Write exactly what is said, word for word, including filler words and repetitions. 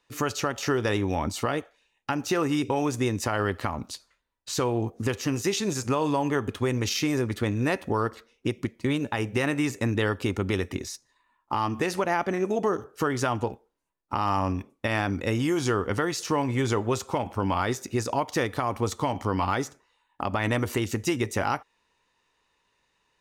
infrastructure that he wants, right? Until he owns the entire account. So the transition is no longer between machines and between network, it's between identities and their capabilities. Um, this is what happened in Uber, for example. Um, and a user, a very strong user was compromised. His Okta account was compromised uh, by an M F A fatigue attack.